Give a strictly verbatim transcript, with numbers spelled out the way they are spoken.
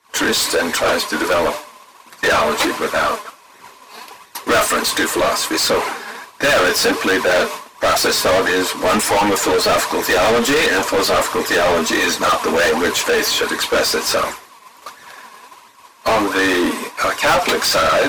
Tristan tries to develop theology without reference to philosophy. So there it's simply that process thought is one form of philosophical theology, and philosophical theology is not the way in which faith should express itself. On the uh, Catholic side,